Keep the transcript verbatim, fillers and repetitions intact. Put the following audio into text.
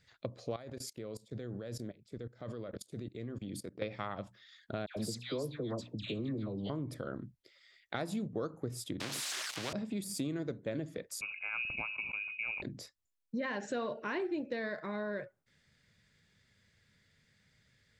apply the skills to their resume, to their cover letters, to the interviews that they have, uh, the skills they want to gain in the long term. As you work with students, what have you seen are the benefits? Yeah, so I think there are